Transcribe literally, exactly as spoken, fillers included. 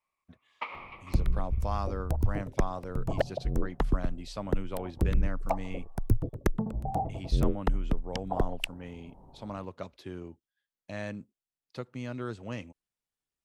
He's a proud father, grandfather. He's just a great friend. He's someone who's always been there for me. He's someone who's a role model for me, someone I look up to, and took me under his wing.